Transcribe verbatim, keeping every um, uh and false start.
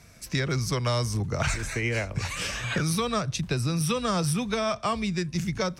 Iar în zona Azuga. Este ireal. În zona, citez, în zona Azuga am identificat